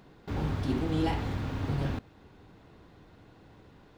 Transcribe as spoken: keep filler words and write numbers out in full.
กี่พรุ่งนี้แหละ